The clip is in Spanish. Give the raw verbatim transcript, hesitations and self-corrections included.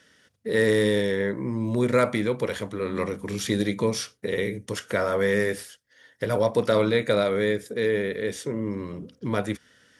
eh, muy rápido. Por ejemplo, los recursos hídricos, eh, pues cada vez, el agua potable cada vez eh, es mm, más difícil